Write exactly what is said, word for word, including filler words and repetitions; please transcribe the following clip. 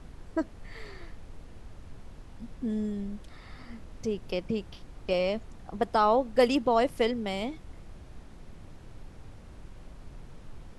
हम्म। ठीक है ठीक है। बताओ, गली बॉय फिल्म में